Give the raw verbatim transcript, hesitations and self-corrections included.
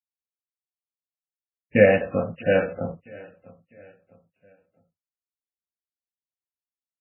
Certo, certo, certo, certo, certo.